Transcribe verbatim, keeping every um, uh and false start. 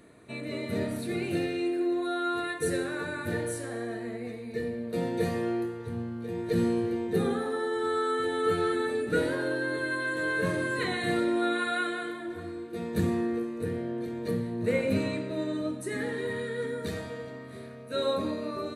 They pulled down those